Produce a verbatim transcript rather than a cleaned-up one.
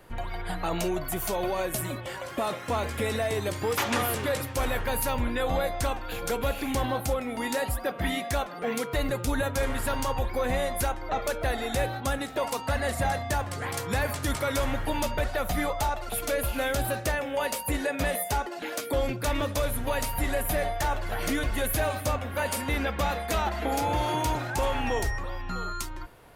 Amudi Fawazi, Pak Pak Kela ila bossman. Sketch pala kasam ne wake up. Gabatu mama phone we let's the pick up. Umutende kula bemi sa maboko hands up. Apatali let money toka kana shut up. Life tukalomu kuma better feel up. Space na yonsa time watch till a mess up. Kong kama goes watch till a set up. Build yourself up, kachilina baka. Boom, bombo.